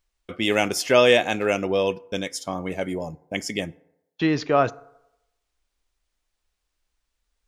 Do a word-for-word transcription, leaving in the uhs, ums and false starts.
be around Australia and around the world the next time we have you on. Thanks again. Cheers, guys.